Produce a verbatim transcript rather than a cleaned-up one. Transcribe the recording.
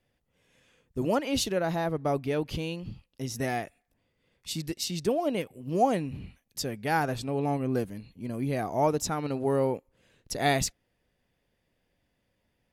The one issue that I have about Gayle King is that she's she's doing it, one, to a guy that's no longer living. You know, you have all the time in the world to ask